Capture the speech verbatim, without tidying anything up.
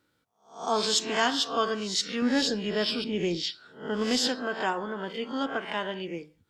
Els aspirants poden inscriure's en diversos nivells, però només s'admetrà una matrícula per cada nivell.